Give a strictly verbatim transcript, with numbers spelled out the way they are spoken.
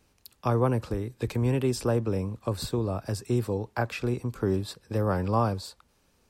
Ironically, the community's labeling of Sula as evil actually improves their own lives.